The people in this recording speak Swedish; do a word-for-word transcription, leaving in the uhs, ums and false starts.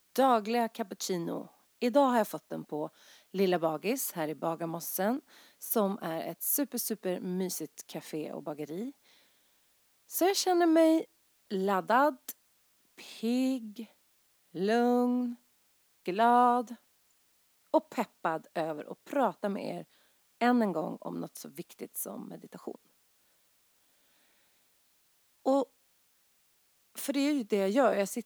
Dagliga cappuccino. Idag har jag fått den på Lilla Bagis här i Bagarmossen, som är ett super super mysigt café och bageri. Så jag känner mig laddad, pigg, lugn, glad och peppad över att prata med er än en gång om något så viktigt som meditation. Och för det är ju det jag gör. Jag sitter